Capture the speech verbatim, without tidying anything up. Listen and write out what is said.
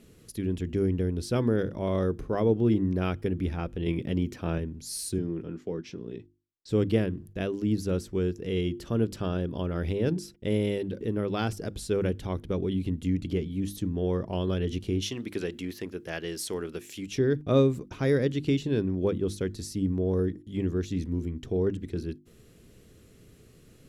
students are doing during the summer are probably not going to be happening anytime soon, unfortunately. So again, that leaves us with a ton of time on our hands. And in our last episode, I talked about what you can do to get used to more online education, because I do think that that is sort of the future of higher education and what you'll start to see more universities moving towards, because it